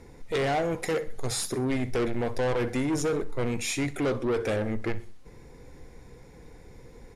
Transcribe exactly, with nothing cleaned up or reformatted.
È anche costruito il motore diesel con ciclo a due tempi.